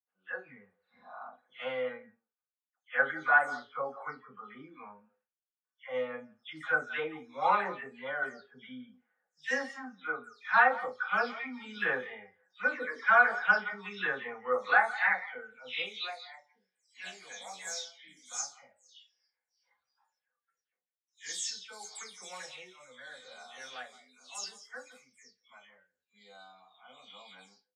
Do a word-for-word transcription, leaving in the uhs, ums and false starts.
million. Yeah. And everybody was so quick to believe him. And because they wanted the narrative to be, this is the type of country we live in. Look at the kind of country we live in, where a black actor, a gay black actor, is on the street by cash. They're just so quick to want to hate on America. Yeah. They're like, oh, this perfectly fits my narrative. Yeah, I don't know, man.